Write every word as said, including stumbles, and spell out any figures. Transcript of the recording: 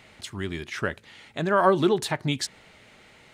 It's really the trick. And there are little techniques